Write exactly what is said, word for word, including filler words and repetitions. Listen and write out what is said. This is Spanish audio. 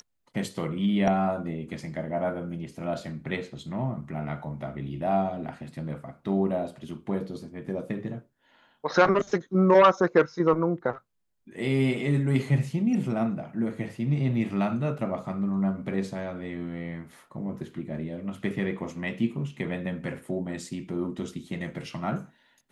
gestoría de, que se encargara de administrar las empresas, ¿no? En plan la contabilidad, la gestión de facturas, presupuestos, etcétera, etcétera. O sea, no, se- no has ejercido nunca. Eh, eh, lo ejercí en Irlanda, lo ejercí en en Irlanda trabajando en una empresa de, eh, ¿cómo te explicaría? Una especie de cosméticos que venden perfumes y productos de higiene personal.